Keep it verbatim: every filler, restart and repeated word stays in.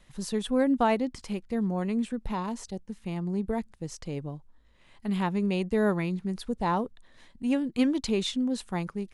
Officers were invited to take their morning's repast at the family breakfast table, and having made their arrangements without, the invitation was frankly